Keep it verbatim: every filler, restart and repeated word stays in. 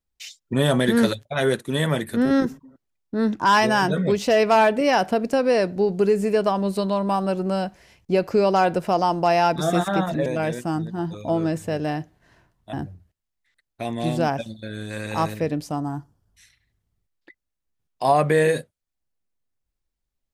Güney Hı, Amerika'da. Ha, evet, Güney Amerika'da. hı, hı, Doğru değil aynen bu mi? şey vardı ya, tabii tabii, bu Brezilya'da Amazon ormanlarını yakıyorlardı falan, bayağı bir ses Aha, evet getirdiler evet sen. evet, Heh, o doğru. mesele. Heh, Tamam. Tamam. güzel. Ee, Aferin sana. A B